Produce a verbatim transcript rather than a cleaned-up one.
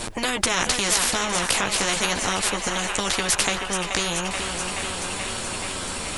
No doubt he is far more calculating and artful than I thought he was capable of being.